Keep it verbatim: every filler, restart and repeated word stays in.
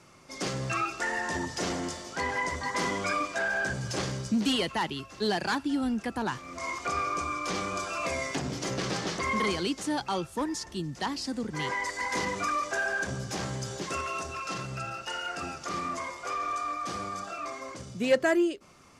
Dietari, la ràdio en català. Realitza Alfons Quintà Sadurní. Dietari